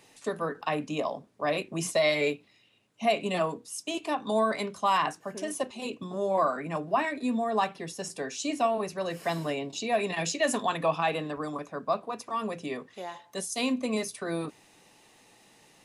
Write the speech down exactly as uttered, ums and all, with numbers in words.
extrovert ideal, right? We say, hey, you know, speak up more in class, participate mm-hmm. more. You know, why aren't you more like your sister? She's always really friendly and she, you know, she doesn't want to go hide in the room with her book. What's wrong with you? Yeah. The same thing is true